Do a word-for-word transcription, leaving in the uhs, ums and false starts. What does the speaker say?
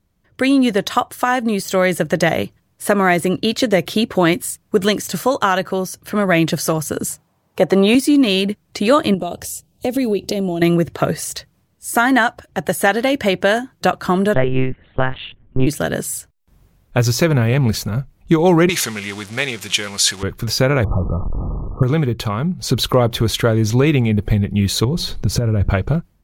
bringing you the top five news stories of the day, summarising each of their key points with links to full articles from a range of sources. Get the news you need to your inbox every weekday morning with Post. Sign up at the saturday paper dot com dot a u slash newsletters. As a seven a m listener, you're already familiar with many of the journalists who work for the Saturday Paper. For a limited time, subscribe to Australia's leading independent news source, the Saturday Paper,